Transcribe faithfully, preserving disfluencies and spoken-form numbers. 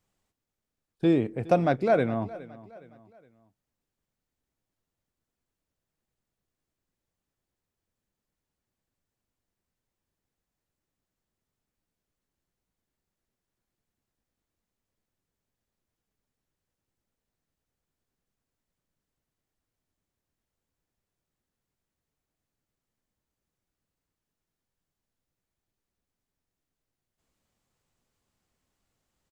Sí, está en McLaren, ¿no?